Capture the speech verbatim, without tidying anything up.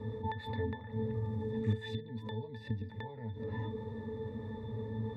Пустой бар. За соседним столом сидит пара